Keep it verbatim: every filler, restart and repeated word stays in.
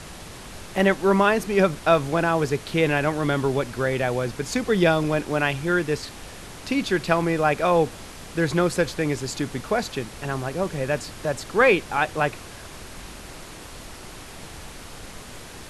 And it reminds me of, of when I was a kid, and I don't remember what grade I was, but super young when, when I hear this teacher tell me like, oh, there's no such thing as a stupid question. And I'm like, okay, that's that's great. I like